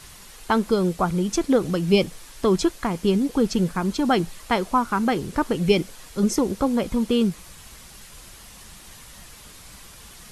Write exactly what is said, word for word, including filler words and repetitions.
tăng cường quản lý chất lượng bệnh viện, tổ chức cải tiến quy trình khám chữa bệnh tại khoa khám bệnh các bệnh viện, ứng dụng công nghệ thông tin,